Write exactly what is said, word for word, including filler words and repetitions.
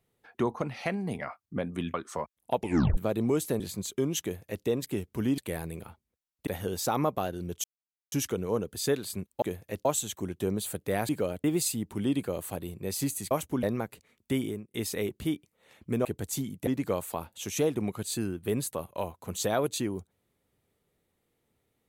Det var kun handlinger, man ville holde for. Oprindeligt var det modstandelsens ønske, at danske politiske gerninger, der havde samarbejdet med tyskerne under besættelsen, og at også skulle dømmes for deres politikere, det vil sige politikere fra det nazistiske Østpol Danmark, D N S A P, men også parti politikere fra Socialdemokratiet, Venstre og Konservative,